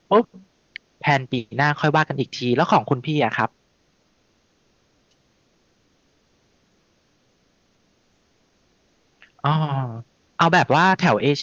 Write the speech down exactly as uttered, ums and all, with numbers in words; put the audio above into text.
ปุ๊บแผนปีหน้าค่อยว่ากันอีกทีแล้วของคุณพี่อะครับอ๋อเอาแบบว่าแถวเอ